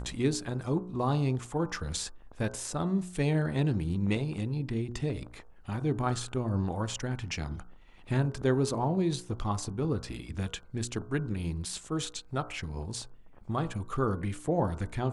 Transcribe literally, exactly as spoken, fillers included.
is an outlying fortress that some fair enemy may any day take, either by storm or stratagem, and there was always the possibility that Mister Bridmain's first nuptials might occur before the Count